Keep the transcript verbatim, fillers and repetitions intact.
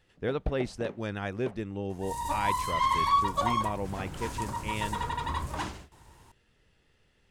They're the place that when I lived in Louisville, I trusted to remodel my kitchen and